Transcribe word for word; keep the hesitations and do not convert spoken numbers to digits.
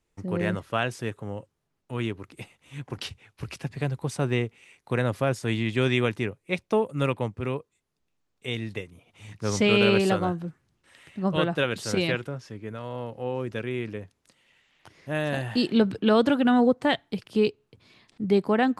un coreano Sí. falso y es como, oye, ¿por qué, por qué, por qué estás pegando cosas de coreano falso? Y yo digo al tiro, esto no lo compró el Denny, lo compró otra Sí, lo persona. compro. Lo compro la- Otra persona, Sí. ¿cierto? Así que no, uy, terrible. O sea, Ah, y lo, lo otro que no me gusta es que decoran